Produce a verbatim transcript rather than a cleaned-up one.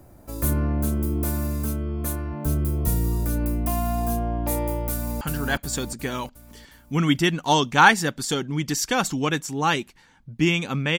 one hundred episodes ago when we did an all guys episode and we discussed what it's like being a male